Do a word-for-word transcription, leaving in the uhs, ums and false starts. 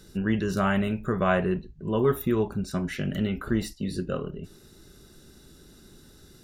redesigning provided lower fuel consumption and increased usability.